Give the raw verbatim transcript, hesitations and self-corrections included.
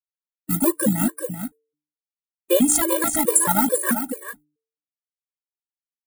動くな、電車の中で騒ぐな。